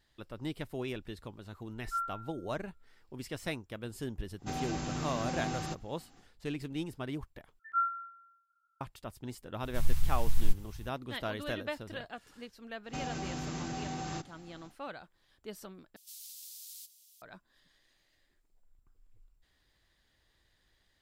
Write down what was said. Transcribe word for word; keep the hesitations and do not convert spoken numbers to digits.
att ni kan få elpriskompensation nästa vår och vi ska sänka bensinpriset med fjorton öre, rösta på oss. Så liksom, det är ingen som hade gjort det. Vart statsminister, då hade vi haft ett kaos nu med Nooshi Dadgostar istället. Nej, och då är det bättre att liksom leverera det som man vet att man kan genomföra. Det som...